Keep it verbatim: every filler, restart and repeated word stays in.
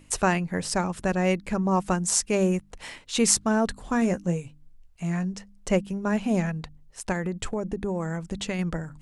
Satisfying herself that I had come off unscathed, she smiled quietly and, taking my hand, started toward the door of the chamber.